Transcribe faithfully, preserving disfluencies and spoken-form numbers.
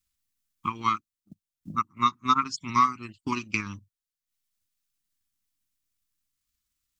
هو ن ن نهر اسمه نهر الفولجا.